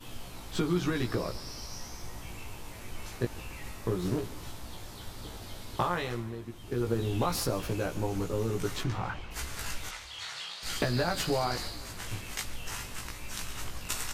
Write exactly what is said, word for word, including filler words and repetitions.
So who's really God? Or is it me? I am maybe elevating myself in that moment a little bit too high. And that's why